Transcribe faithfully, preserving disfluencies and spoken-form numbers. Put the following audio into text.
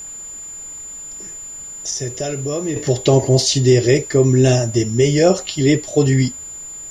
Cet album est pourtant considéré comme l'un des meilleurs qu'il ait produit.